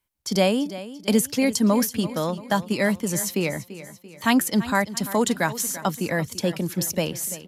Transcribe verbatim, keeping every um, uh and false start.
Today, it is clear to most people that the Earth is a sphere, thanks in part to photographs of the Earth taken from space.